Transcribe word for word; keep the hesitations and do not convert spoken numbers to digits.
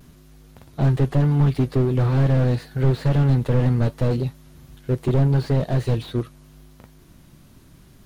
Ante tal multitud los árabes rehusaron entrar en batalla, retirándose hacia el sur.